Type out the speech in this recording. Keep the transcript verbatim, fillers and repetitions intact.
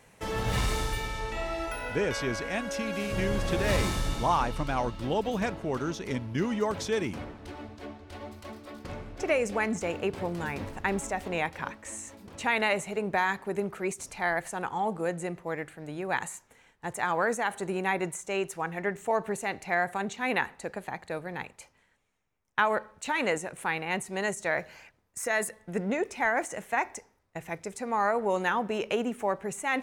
This is N T D News Today, live from our global headquarters in New York City. Today is Wednesday, April ninth. I'm Stephanie Cox. China is hitting back with increased tariffs on all goods imported from the U S. That's hours after the United States' one hundred four percent tariff on China took effect overnight. Our China's finance minister says the new tariffs effect, effective tomorrow will now be eighty-four percent,